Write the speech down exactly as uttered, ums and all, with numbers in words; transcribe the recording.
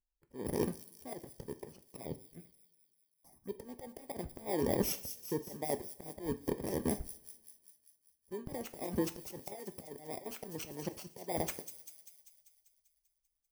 Ympäristöähdistyksen älypäivänä estämisen lisäksi perästä.